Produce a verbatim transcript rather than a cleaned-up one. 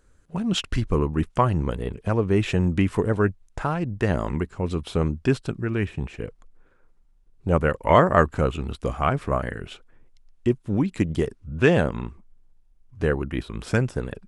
Why must people of refinement and elevation be forever tied down because of some distant relationship? Now, there are our cousins, the high flyers. If we could get them, there would be some sense in it.